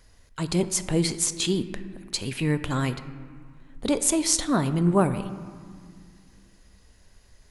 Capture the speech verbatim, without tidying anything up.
"I don't suppose it's cheap," Octavia replied, "but it saves time and worry."